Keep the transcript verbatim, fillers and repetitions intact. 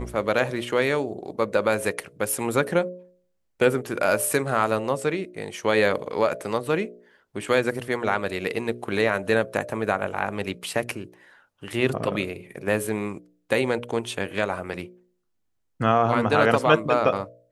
فبريح لي شوية وببدأ بقى أذاكر. بس المذاكرة لازم تقسمها على النظري، يعني شوية وقت نظري وشوية أذاكر فيهم العملي، لأن الكلية عندنا بتعتمد على العملي بشكل غير آه، طبيعي. لازم دايما تكون شغال عملي. آه، اهم وعندنا حاجه انا طبعا سمعت ان انت بقى.